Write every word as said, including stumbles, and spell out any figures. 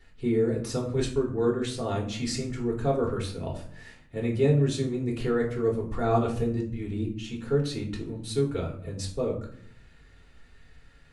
Here, at some whispered word or sign, she seemed to recover herself, and again resuming the character of a proud, offended beauty, she curtsied to Umsuka and spoke.